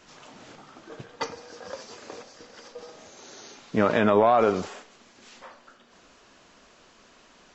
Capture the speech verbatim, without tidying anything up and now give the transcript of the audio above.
You know, and a lot of